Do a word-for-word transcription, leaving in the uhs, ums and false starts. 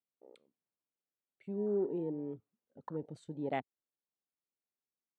più, ehm, come posso dire